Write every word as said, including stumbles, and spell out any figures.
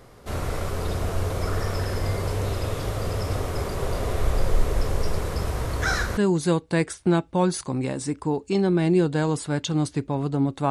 Uzeo tekst na poljskom jeziku i namenio delo svečanosti povodom otvaranja